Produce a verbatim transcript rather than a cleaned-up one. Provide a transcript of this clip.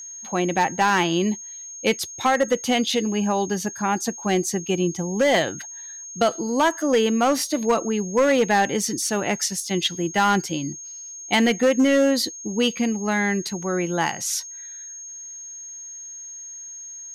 point about dying, it's part of the tension we hold as a consequence of getting to live. But luckily, most of what we worry about isn't so existentially daunting. And the good news, we can learn to worry less.